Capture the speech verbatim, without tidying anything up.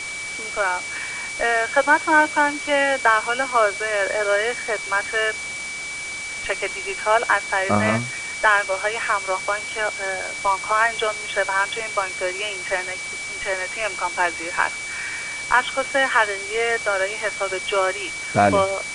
میکنم. خدمت هستم که در حال حاضر ارائه خدمت چک دیجیتال از طریق درگاه‌های همراه بانک بانک‌ها انجام میشه و همچنین بانکداری اینترنتی اینترنتی امکان پذیر هست. اشخاص حقیقی دارای حساب جاری بله. با